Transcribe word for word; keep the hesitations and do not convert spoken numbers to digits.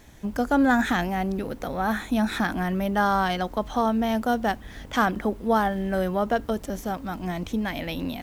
ก็กำลังหางานอยู่แต่ว่ายังหางานไม่ได้แล้วก็พ่อแม่ก็แบบถามทุกวันเลยว่าแบบเออจะสมัครงานที่ไหนอะไรเงี้ย